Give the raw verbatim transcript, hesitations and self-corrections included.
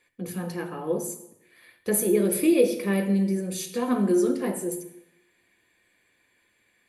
und fand heraus, dass sie ihre Fähigkeiten in diesem starren Gesundheitssystem